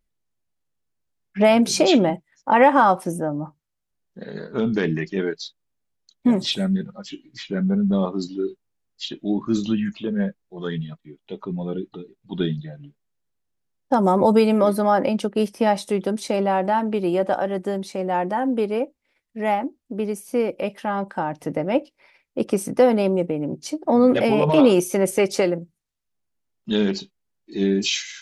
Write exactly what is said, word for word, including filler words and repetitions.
RAM şey Yanlış mı? mi? Ara hafıza mı? Ee, ön bellek, evet. Yani Hı. işlemlerin açı- işlemlerin daha hızlı, işte o hızlı yükleme olayını yapıyor. Takılmaları da bu da engelliyor. Tamam, o benim o Ve zaman en çok ihtiyaç duyduğum şeylerden biri ya da aradığım şeylerden biri RAM, birisi ekran kartı demek. İkisi de önemli benim için. Onun e, en depolama, iyisini seçelim. evet, e, ş-